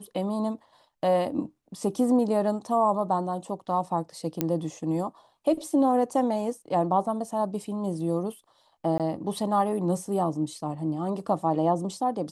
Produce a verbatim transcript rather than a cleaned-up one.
eminim e, sekiz milyarın tamamı benden çok daha farklı şekilde düşünüyor. Hepsini öğretemeyiz. Yani bazen mesela bir film izliyoruz. E, bu senaryoyu nasıl yazmışlar, hani hangi kafayla yazmışlar diye